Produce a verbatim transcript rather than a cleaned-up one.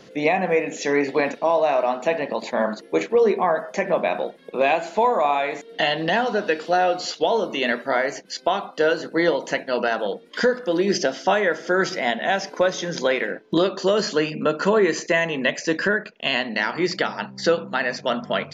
The animated series went all out on technical terms, which really aren't technobabble. That's Four Eyes. And now that the clouds swallowed the Enterprise, Spock does real technobabble. Kirk believes to fire first and ask questions later. Look closely, McCoy is standing next to Kirk, and now he's gone, so minus one point.